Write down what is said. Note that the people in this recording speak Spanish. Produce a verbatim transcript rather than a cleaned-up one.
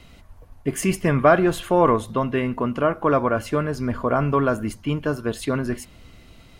Existen varios foros donde encontrar colaboraciones mejorando las distintas versiones existentes.